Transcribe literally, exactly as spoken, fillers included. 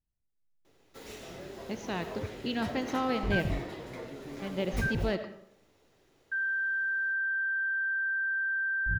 Exacto. ¿Y no has pensado vender? Vender ese tipo de...